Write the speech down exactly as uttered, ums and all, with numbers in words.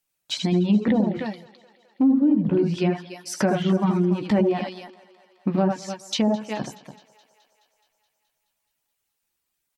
на ней играют. Вы, друзья, скажу вам не тая, вас часто